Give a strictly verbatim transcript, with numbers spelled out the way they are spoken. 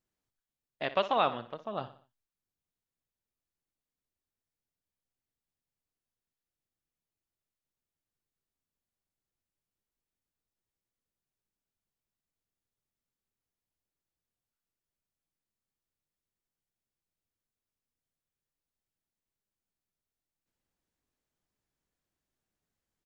É, pode falar, mano, pode falar.